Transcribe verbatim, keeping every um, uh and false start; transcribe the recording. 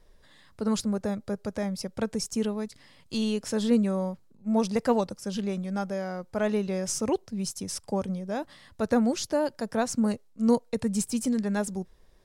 потому что мы пытаемся протестировать. И, к сожалению, может, для кого-то, к сожалению, надо параллели с root вести, с корни, да, потому что как раз мы, ну, это действительно для нас был